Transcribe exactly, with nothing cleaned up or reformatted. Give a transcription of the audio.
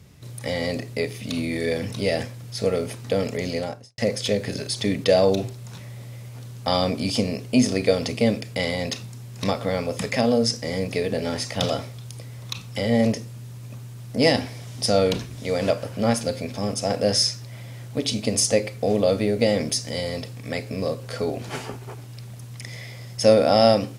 And if you, yeah, sort of don't really like this texture because it's too dull, um, you can easily go into GIMP and muck around with the colours and give it a nice colour. And yeah, so you end up with nice looking plants like this, which you can stick all over your games and make them look cool. So um,